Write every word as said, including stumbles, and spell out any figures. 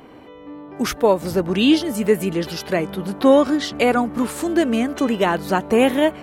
Os povos aborígenes e das ilhas do Estreito de Torres eram profundamente ligados à terra